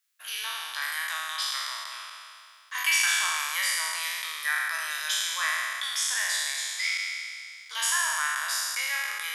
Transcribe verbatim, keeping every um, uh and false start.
I lontanyat del nostre poble. Aquestes famílies gaudien d'un llarg període estiuenc d'uns tres mesos. La Sara Matas era propietat